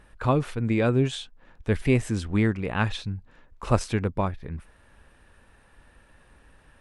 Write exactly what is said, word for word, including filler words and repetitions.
Kauf and the others, their faces weirdly ashen, clustered about in